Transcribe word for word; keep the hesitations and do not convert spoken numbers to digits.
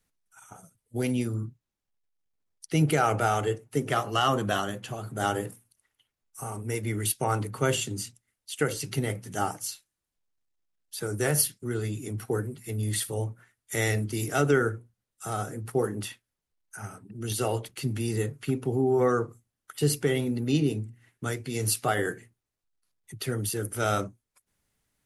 uh, when you think out about it, think out loud about it, talk about it, uh, maybe respond to questions, starts to connect the dots. So that's really important and useful. And the other uh, important uh, result can be that people who are participating in the meeting might be inspired in terms of uh,